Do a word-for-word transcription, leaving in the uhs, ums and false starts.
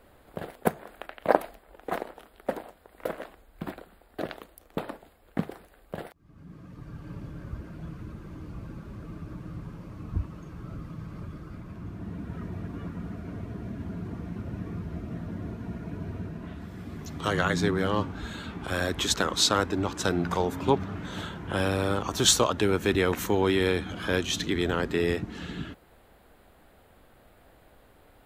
Hi guys, here we are, uh, just outside the Knott End Golf Club. Uh, I just thought I'd do a video for you, uh, just to give you an idea